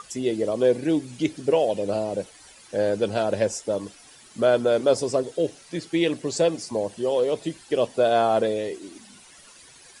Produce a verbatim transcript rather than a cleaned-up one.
seger. Han är ruggigt bra den här, eh, den här hästen. Men, eh, men som sagt åttio spelprocent snart. Ja, jag tycker att det är... Eh,